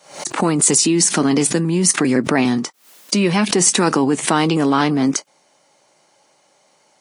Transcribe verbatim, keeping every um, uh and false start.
Points is useful and is the muse for your brand. Do you have to struggle with finding alignment?